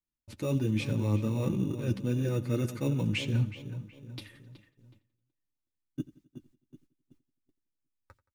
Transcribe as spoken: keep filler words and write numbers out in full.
Aptal demiş ama adama etmediği hakaret kalmamış ya.